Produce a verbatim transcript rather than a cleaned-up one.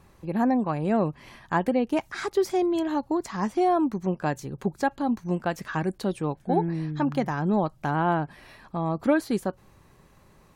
얘기를 하는 거예요. 아들에게 아주 세밀하고 자세한 부분까지, 복잡한 부분까지 가르쳐 주었고 음. 함께 나누었다. 어, 그럴 수 있었